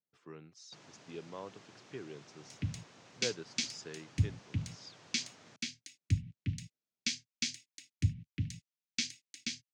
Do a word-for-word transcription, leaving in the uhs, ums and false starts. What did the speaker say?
Difference is the amount of experiences, that is to say, inputs.